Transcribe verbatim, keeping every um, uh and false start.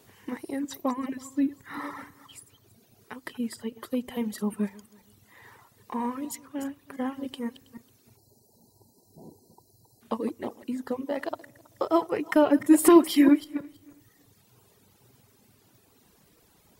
My hand's falling asleep. Okay, it's like playtime's over. Oh, he's going on the ground again. Oh wait, no, he's coming back up. Oh my god, this is so cute.